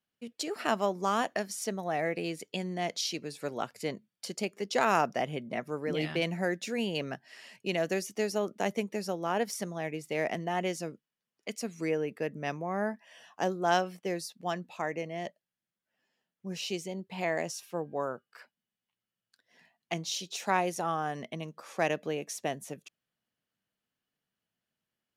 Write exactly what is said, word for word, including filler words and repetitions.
You do have a lot of similarities in that she was reluctant to take the job that had never really Yeah. been her dream. You know, there's there's a I think there's a lot of similarities there, and that is a it's a really good memoir. I love there's one part in it where she's in Paris for work and she tries on an incredibly expensive